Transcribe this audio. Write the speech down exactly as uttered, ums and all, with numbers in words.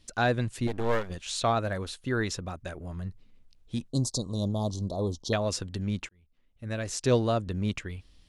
Ivan Fyodorovich saw that I was furious about that woman. He instantly imagined I was jealous of Dmitri, and that I still loved Dmitri.